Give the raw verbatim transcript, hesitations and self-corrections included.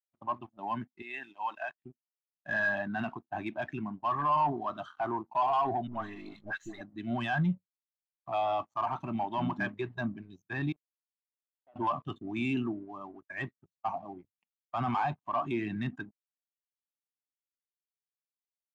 كنت برضه في دوامة إيه اللي هو الأكل، آآ إن أنا كنت هاجيب أكل من برّه وأدخّله القاعة وهُم ي بس يقدّموه يعني، فبصراحة كان الموضوع إمم، مُتعب إمم. جدًا بالنسبة لي، خَد وقت طويل و وتعبت بصراحة أوي، فأنا معاك في رأي إن أنت